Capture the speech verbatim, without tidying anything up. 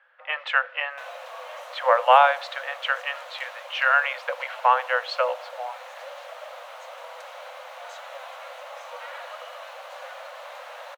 enter into our lives, to enter into the journeys that we find ourselves on.